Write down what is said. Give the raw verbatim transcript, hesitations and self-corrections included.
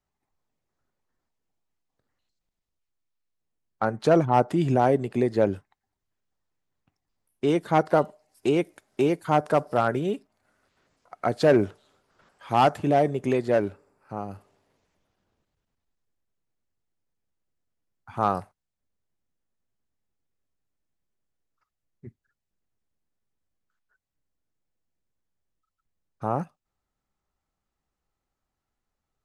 अंचल हाथी हिलाए निकले जल। एक हाथ का एक एक हाथ का प्राणी अचल, हाथ हिलाए निकले जल। हाँ। हाँ। हाँ।